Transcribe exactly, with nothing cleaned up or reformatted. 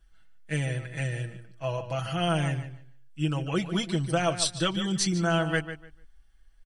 and and uh, behind, you know, we, we can vouch. W N T nine Red